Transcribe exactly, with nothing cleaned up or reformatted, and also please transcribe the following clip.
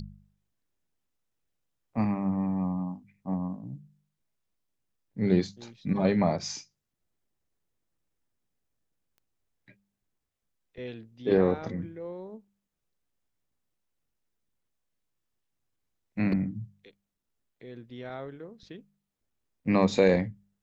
Ah, ah, listo, no hay Listo. más. El ¿Qué otra? diablo. Mm, El diablo, ¿sí? no sé.